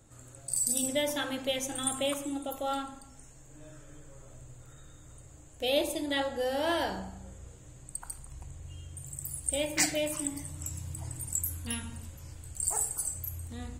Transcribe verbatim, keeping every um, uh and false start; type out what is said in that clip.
நீங்க தான் சாமி பேசணும். பேசுங்க பாப்பா, பேசுங்கடாவுக்கு, பேசுங்க பேசுங்க. ம் ம்